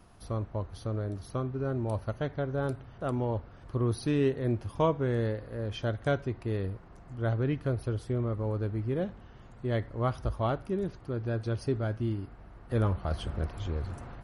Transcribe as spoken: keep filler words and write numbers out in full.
پاکستان و هندوستان بودن، موافقه کردند، اما پروسه انتخاب شرکتی که رهبری کنسورسیوم به عهده بگیره یک وقت خواهد گرفت و در جلسه بعدی اعلام خواهد شد نتیجه از